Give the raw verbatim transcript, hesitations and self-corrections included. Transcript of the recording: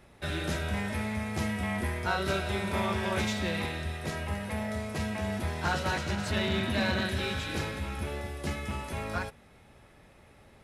I love you more and more each day. I'd like to tell you that I need you.